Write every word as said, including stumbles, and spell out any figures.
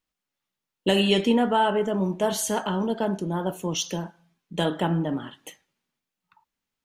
La guillotina va haver de muntar-se a una cantonada fosca del Camp de Mart.